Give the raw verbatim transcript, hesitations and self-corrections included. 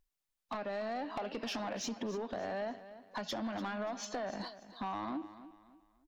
آره حالا که به شما رسید دروغه؟ پس جان مال من راسته ها؟